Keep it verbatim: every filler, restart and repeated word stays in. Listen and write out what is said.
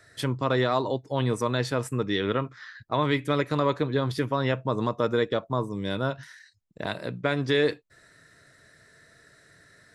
Şimdi parayı al on yıl sonra yaşarsın da diyebilirim. Ama büyük ihtimalle kana bakacağım için falan yapmazdım. Hatta direkt yapmazdım yani. Yani bence